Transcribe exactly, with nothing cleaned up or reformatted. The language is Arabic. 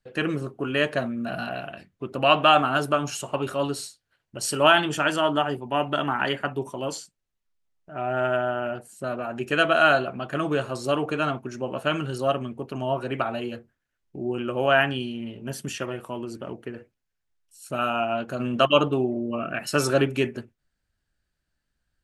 ترم في الكلية كان آه، كنت بقعد بقى مع ناس بقى مش صحابي خالص، بس اللي هو يعني مش عايز اقعد لوحدي فبقعد بقى مع اي حد وخلاص. آه فبعد كده بقى لما كانوا بيهزروا كده انا ما كنتش ببقى فاهم الهزار من كتر ما هو غريب عليا، واللي هو يعني ناس مش شبهي خالص بقى وكده. فكان ده برضو احساس غريب جدا.